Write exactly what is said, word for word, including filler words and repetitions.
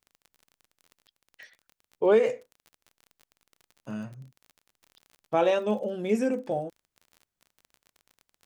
Oi, ah, valendo um mísero ponto.